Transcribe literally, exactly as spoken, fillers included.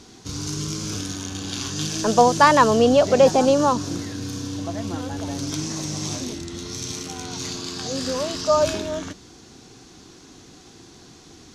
Ang pangutan na, maminyo po dahil sa nimo. Ay, doon ko yun.